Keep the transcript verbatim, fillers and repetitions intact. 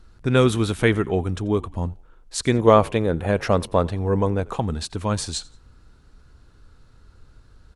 The nose was a favorite organ to work upon. Skin grafting and hair transplanting were among their commonest devices.